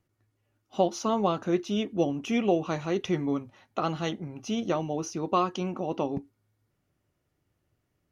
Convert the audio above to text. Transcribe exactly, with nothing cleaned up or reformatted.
學生話佢知皇珠路係喺屯門，但係唔知有冇小巴經嗰度